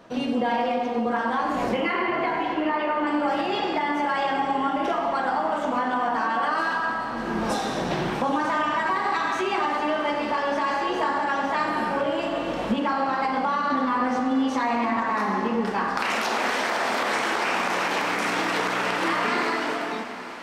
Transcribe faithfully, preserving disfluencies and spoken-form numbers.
Ini budaya yang cukup beragam. Dengan mengucap Bismillahirrahmanirrahim dan seraya memohon doa kepada Allah Subhanahu Wa Taala, pemasyarakatan aksi hasil revitalisasi Sastralusan Cipuli di Kabupaten Lebak dengan resmi saya nyatakan dibuka.